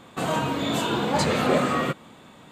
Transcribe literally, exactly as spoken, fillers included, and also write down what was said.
Take care.